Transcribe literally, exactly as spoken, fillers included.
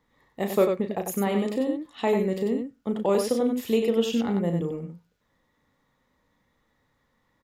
erfolgt mit Arzneimitteln, Heilmitteln und äußeren pflegerischen Anwendungen.